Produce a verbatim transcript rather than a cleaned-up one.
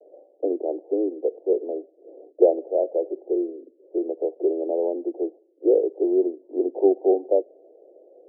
anytime soon, but certainly down the track I could see see myself getting another one because, yeah, it's a really, really cool form factor.